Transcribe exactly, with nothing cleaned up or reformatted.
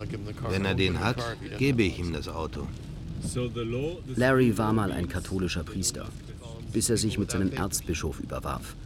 Wenn er den hat, gebe ich ihm das Auto. Larry war mal ein katholischer Priester, bis er sich mit seinem Erzbischof überwarf.